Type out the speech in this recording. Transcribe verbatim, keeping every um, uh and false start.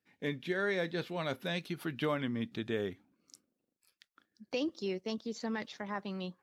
And Jerry, I just want to thank you for joining me today. Thank you. Thank you so much for having me.